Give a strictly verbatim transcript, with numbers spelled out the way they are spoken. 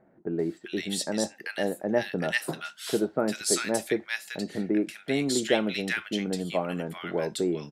beliefs is an anathema to the scientific method and can be extremely damaging to human and environmental well-being.